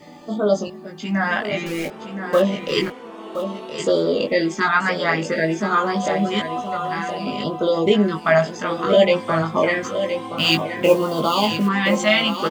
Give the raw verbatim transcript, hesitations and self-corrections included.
Los de China, eh, pues, eh, se realizaban allá y se realizan ahora en Estados Unidos, eh, empleo digno para sus trabajadores, para las horas eh, remuneradas como deben ser, y pues